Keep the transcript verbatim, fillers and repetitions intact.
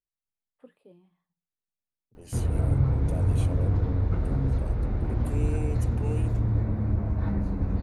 Por quê? Deixa eu contar, deixa eu contar. Porque, tipo,